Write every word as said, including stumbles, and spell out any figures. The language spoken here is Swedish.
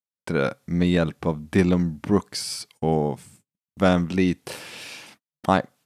med hjälp av Dylan Brooks och Van Vliet. Nej,